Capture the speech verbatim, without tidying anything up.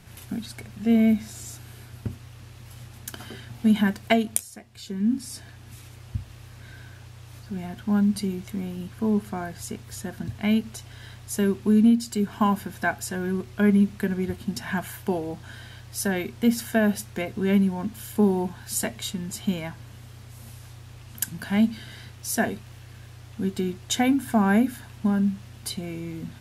Let me just get this. We had eight sections. So we had one, two, three, four, five, six, seven, eight. So we need to do half of that, so we're only going to be looking to have four. So this first bit, we only want four sections here. Okay, so we do chain five, one, two,